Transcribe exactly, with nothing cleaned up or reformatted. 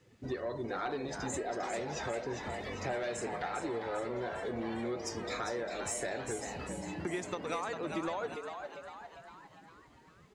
die Originale nicht, die sie aber eigentlich heute teilweise im Radio hören, nur zum Teil als Samples. Du gehst dort rein und die Leute...